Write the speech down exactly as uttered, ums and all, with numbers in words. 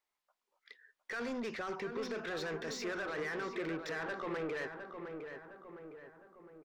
Cal indicar el tipus de presentació davallana utilitzada com a ingredient.